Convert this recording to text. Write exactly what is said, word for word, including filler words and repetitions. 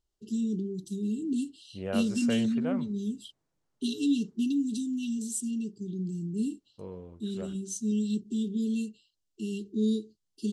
Okuyamadım muhtemelen de. Niyazi Sayın filan mı? E, evet, benim hocam Niyazi Sayın ekolündendi. Oo, güzel. E, sonra hatta böyle e, o